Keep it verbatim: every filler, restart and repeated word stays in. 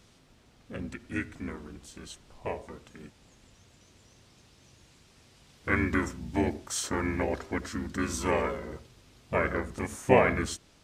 and ignorance is poverty. And if books are not what you desire, I have the finest